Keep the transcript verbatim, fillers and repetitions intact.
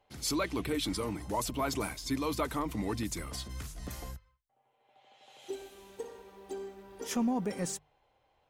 Select locations only. While supplies last. See Lowe's dot com for more details. شما به